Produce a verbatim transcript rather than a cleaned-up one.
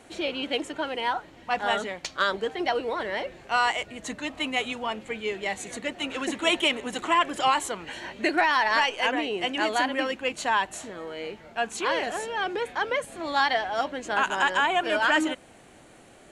Appreciate you. Thanks for coming out. My pleasure. Um, um, good thing that we won, right? Uh, it, it's a good thing that you won for you. Yes, it's a good thing. It was a great game. It was the crowd was awesome. The crowd, I, right? I right. mean, and you hit some really great shots. No way. I'm serious. I, I, I missed. I missed a lot of open shots. I, I, I am your president. I'm